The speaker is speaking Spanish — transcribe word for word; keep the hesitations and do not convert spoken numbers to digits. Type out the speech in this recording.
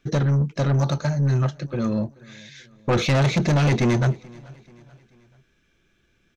terremoto acá en el norte, pero por lo general la gente no le tiene tanto